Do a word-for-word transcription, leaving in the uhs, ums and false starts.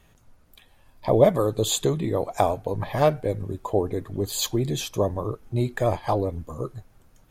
However, the studio album had been recorded with Swedish drummer Nika Hellenberg.